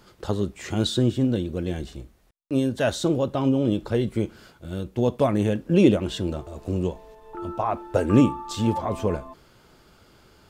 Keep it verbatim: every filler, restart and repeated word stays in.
它是全身心的一个练习。你在生活当中，你可以去呃多锻炼一些力量性的工作，把本领激发出来。